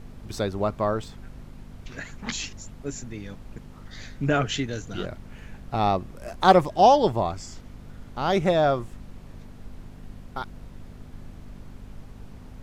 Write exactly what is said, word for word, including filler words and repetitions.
besides wet bars? Jeez, listen to you. No, she does not. Yeah. Um, out of all of us, I have... I,